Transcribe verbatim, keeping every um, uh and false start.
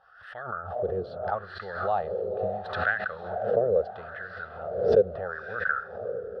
A farmer, with his out-of-door life, can use tobacco with far less danger than a sedentary worker.